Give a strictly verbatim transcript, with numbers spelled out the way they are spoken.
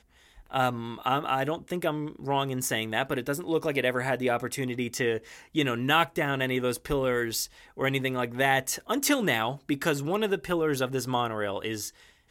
Um, I don't think I'm wrong in saying that, but it doesn't look like it ever had the opportunity to, you know, knock down any of those pillars or anything like that until now, because one of the pillars of this monorail is